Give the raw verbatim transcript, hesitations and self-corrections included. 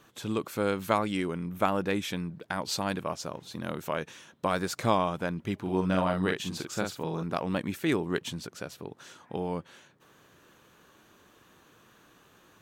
to look for value and validation outside of ourselves. You know, if I buy this car, then people will know I'm rich and successful, and that will make me feel rich and successful. Or